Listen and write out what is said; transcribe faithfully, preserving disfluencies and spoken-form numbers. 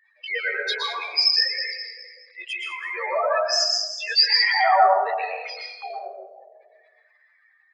Given its release date, did you realize just how many people